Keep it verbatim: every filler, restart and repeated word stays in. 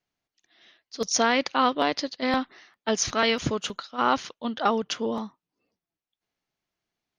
Zurzeit arbeitet er als freier Fotograf und Autor.